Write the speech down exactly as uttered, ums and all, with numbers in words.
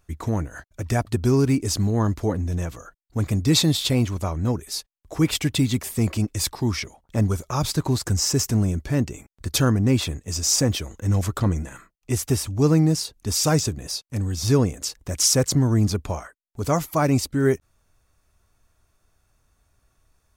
Corner, adaptability is more important than ever. When conditions change without notice, quick strategic thinking is crucial, and with obstacles consistently impending, determination is essential in overcoming them. It's this willingness, decisiveness, and resilience that sets Marines apart. With our fighting spirit,